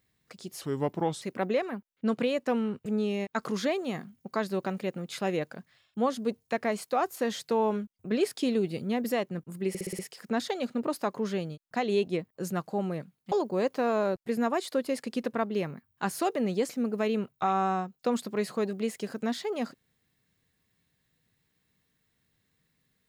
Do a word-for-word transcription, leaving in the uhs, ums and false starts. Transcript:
какие-то свои вопросы и проблемы, но при этом вне окружения у каждого конкретного человека может быть такая ситуация, что близкие люди, не обязательно в близких отношениях, но просто окружение, коллеги, знакомые, психологу это признавать, что у тебя есть какие-то проблемы. Особенно если мы говорим о том, что происходит в близких отношениях,